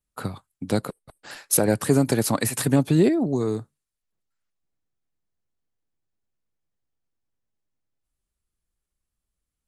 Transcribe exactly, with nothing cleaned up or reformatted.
D'accord, d'accord. Ça a l'air très intéressant. Et c'est très bien payé ou euh,